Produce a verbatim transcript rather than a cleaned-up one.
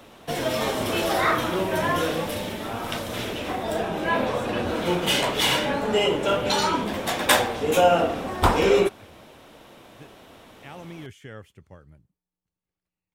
Alameda Sheriff's Department.